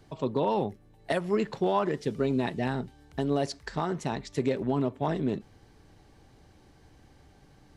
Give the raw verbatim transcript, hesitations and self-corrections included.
a goal every quarter to bring that down and less contacts to get one appointment.